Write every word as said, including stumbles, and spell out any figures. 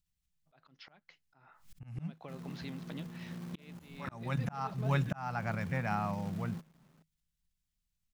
Back on track. Ah, uh-huh. No me acuerdo cómo se llama en español. Eh, de, bueno, de, vuelta, de, de, vuelta a la carretera o vuelta.